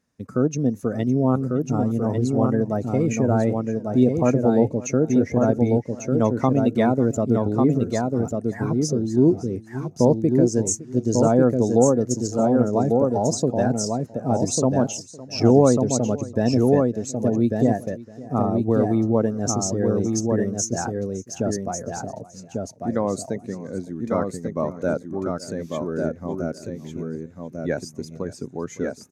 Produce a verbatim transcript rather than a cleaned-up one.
encouragement for anyone, encouragement uh, you know, who's wondered, like, hey, should I be a part of a local church, or should I be, you know, coming together with other believers? Coming together with other believers, absolutely. Both because it's the desire of the Lord, it's the desire of the Lord, but also that's there's so much joy, there's so much benefit that we get where we wouldn't necessarily experience that just by ourselves. Just by you know, I was thinking as you were talking about that word sanctuary and how that sanctuary and how that yes, this place of worship.